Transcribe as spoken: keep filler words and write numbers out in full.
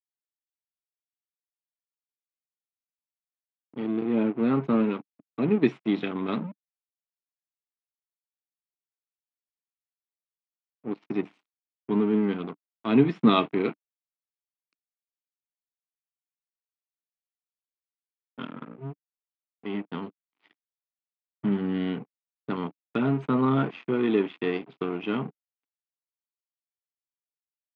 Elleri yargılayan tanrım. Hani besleyeceğim ben? Osiris. Bunu bilmiyordum. Anubis ne yapıyor? Ha, iyi, tamam. Hımm, tamam. Ben sana şöyle bir şey soracağım.